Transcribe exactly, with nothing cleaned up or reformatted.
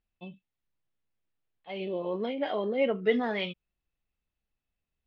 ايوه والله، لا والله ربنا يعني.